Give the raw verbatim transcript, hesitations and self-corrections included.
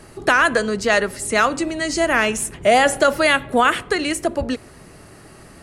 publicada no Diário Oficial de Minas Gerais. Esta foi a quarta lista publicada